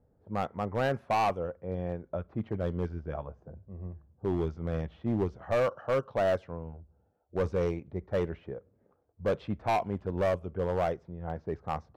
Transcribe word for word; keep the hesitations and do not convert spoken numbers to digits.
My my grandfather and a teacher named Missus Ellison, mm-hmm. who was, man, she was, her, her classroom was a dictatorship, but she taught me to love the Bill of Rights in the United States Constitution.